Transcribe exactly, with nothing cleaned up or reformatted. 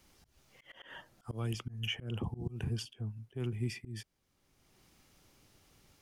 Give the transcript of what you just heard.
A wise man shall hold his tongue till he sees it.